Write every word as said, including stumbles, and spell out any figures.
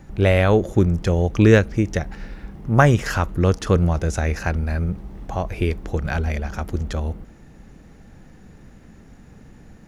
แล้วคุณโจ๊กเลือกที่จะไม่ขับรถชนมอเตอร์ไซค์คันนั้นเพราะเหตุผลอะไรล่ะครับคุณโจ๊ก